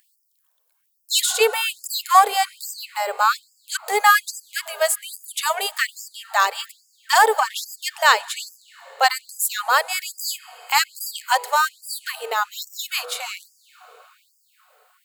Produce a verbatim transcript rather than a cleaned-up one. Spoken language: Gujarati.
પશ્ચિમે ઇગોરિયન કેલેન્ડરમાં બુદ્ધના જન્મદિવસની ઉજવણી કરવાની તારીખ દર વર્ષે બદલાય છે, પરંતુ સામાન્ય રીતે એપ્રિલ અથવા મે મહિનામાં આવે છે.